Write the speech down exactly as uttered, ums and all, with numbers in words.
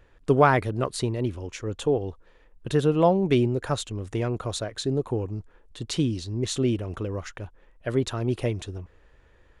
The wag had not seen any vulture at all, but it had long been the custom of the young Cossacks in the cordon to tease and mislead Uncle Eroshka every time he came to them.